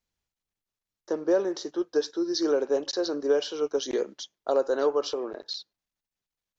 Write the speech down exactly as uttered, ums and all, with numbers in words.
També a l'Institut d'Estudis Ilerdenses en diverses ocasions, a l'Ateneu Barcelonès.